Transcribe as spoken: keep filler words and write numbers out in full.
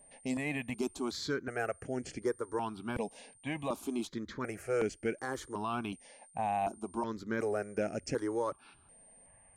He needed to get to a certain amount of points to get the bronze medal. Dubler finished in twenty-first, but Ash Maloney, uh, the bronze medal. And uh, I tell you what,